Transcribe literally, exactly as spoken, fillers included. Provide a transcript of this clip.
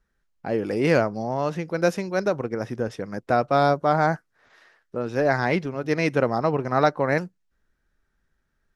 Ah, yo le dije, vamos cincuenta cincuenta porque la situación no está para... Pa, pa- entonces, ajá, y tú no tienes y tu hermano, ¿por qué no hablas con él?